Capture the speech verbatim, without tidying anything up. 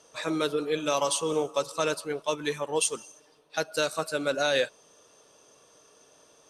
محمد إلا رسول قد خلت من قبله الرسل حتى ختم الآية.